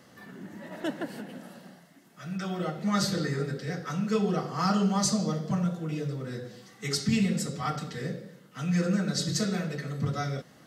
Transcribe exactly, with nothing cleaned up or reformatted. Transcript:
அந்த ஒரு அட்மாஸ்பியர்ல இருந்துட்டு அங்க ஒரு ஆறு மாசம் ஒர்க் பண்ணக்கூடிய அந்த ஒரு எக்ஸ்பீரியன்ஸை பார்த்துட்டு அங்க இருந்து அந்த சுவிட்சர்லாண்டுக்கு அனுப்புறதாக